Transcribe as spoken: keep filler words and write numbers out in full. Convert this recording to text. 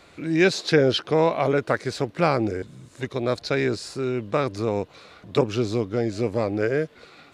Jest ciężko, ale takie są plany. Wykonawca jest bardzo dobrze zorganizowany.